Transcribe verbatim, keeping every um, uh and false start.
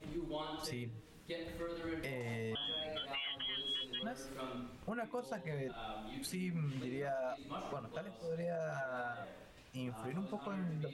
Sí. Eh, una cosa que sí diría, bueno, tal vez podría influir un poco en lo